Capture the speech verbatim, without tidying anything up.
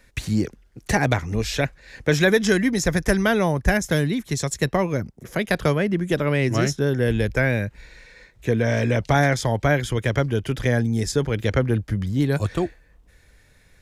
Puis, tabarnouche, hein? Parce que je l'avais déjà lu, mais ça fait tellement longtemps. C'est un livre qui est sorti quelque part euh, fin quatre-vingts, début quatre-vingt-dix, ouais. là, le, le temps que le, le père, son père, soit capable de tout réaligner ça pour être capable de le publier. Là. Auto.